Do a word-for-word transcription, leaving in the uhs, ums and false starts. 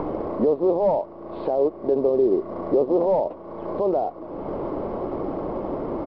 有时候小电动力，有时候重的